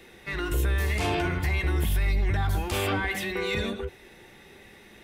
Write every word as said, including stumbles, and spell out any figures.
Ain't a thing, there ain't a thing that will frighten you.